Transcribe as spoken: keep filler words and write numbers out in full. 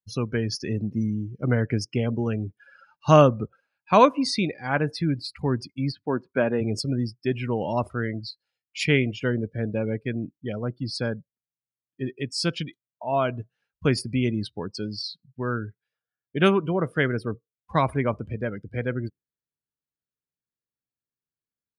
also based in the America's Gambling Hub. How have you seen attitudes towards esports betting and some of these digital offerings change during the pandemic? And yeah, like you said, it, it's such an odd place to be in esports, as we're, we don't, don't want to frame it as we're profiting off the pandemic. The pandemic is